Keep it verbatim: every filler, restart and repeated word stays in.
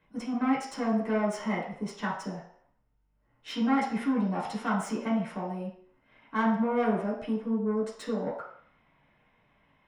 But he might turn the girl's head with his chatter. She might be fool enough to fancy any folly, and moreover people would talk.